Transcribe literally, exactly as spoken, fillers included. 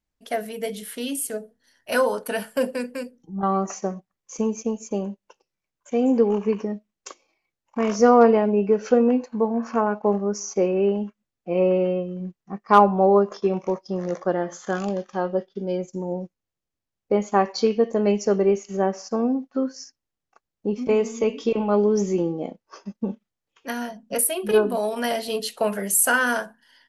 que a vida é difícil, é outra. Nossa, sim, sim, sim, sem dúvida. Mas olha, amiga, foi muito bom falar com você. É, acalmou aqui um pouquinho meu coração. Eu estava aqui mesmo pensativa também sobre esses assuntos e fez Uhum. aqui uma luzinha. Ah, é sempre Eu- bom, né, a gente conversar,